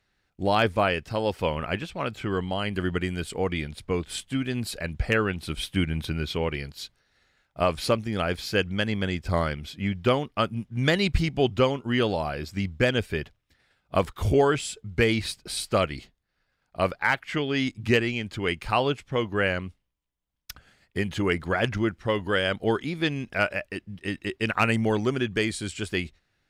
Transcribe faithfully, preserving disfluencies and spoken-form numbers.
live via telephone. I just wanted to remind everybody in this audience, both students and parents of students in this audience, of something that I've said many, many times. You don't, uh, many people don't realize the benefit of course-based study, of actually getting into a college program, into a graduate program, or even uh, it, it, it, on a more limited basis, just a